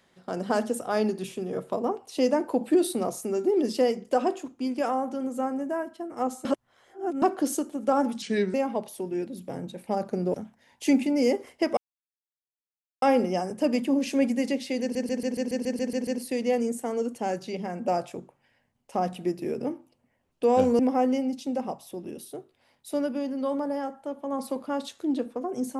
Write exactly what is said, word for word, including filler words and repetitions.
Hani herkes aynı düşünüyor falan. Şeyden kopuyorsun aslında değil mi? Şey, daha çok bilgi aldığını zannederken aslında daha kısıtlı dar bir Çev çevreye hapsoluyoruz bence farkında olan. Çünkü niye? Hep aynı yani. Tabii ki hoşuma gidecek şeyleri söyleyen insanları tercihen daha çok takip ediyorum. Doğal Evet. olarak mahallenin içinde hapsoluyorsun. Sonra böyle normal hayatta falan sokağa çıkınca falan insan